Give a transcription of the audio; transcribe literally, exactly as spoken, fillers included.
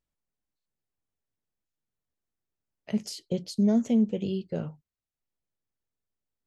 It's, it's nothing but ego.